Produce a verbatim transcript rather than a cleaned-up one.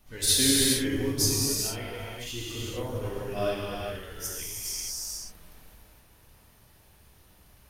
Pursuing once in the night, she could only rely on her instincts.